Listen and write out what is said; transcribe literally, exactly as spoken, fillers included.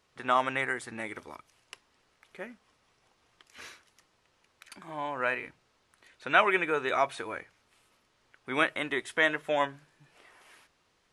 denominator is a negative log. Okay? Alrighty. So now we're going to go the opposite way. We went into expanded form.